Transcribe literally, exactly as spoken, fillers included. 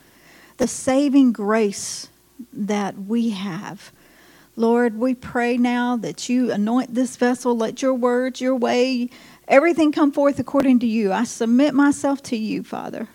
the saving grace that we have. Lord, we pray now that you anoint this vessel. Let your words, your way, everything come forth according to you. I submit myself to you, Father.